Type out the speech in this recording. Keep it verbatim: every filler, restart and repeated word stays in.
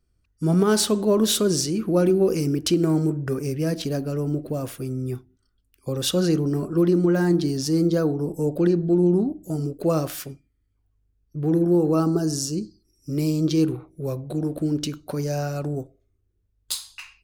Mu maaso g'olusozi waliwo emiti n'omuddo ebya kiragala omukwafu ennyo. Olusozi luno luli mu langi ez'enjawulo okuli bbululu omukwafu, bbululu ow'amazzi n'enjeru waggulu ku ntikko yaalwo.